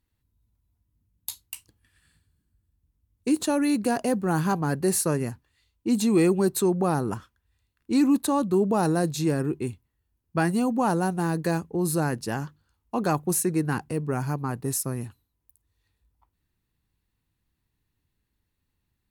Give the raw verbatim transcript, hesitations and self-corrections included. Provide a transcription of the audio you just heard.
ị chọrọ ịga Abraham Adesanya iji wee nweta ụgbọala, irute ọdụ ụgbọala G R A, banye ụgbọala na-aga ụzọ Ajah, ọ ga-akwụsị gị na Abraham Adesanya.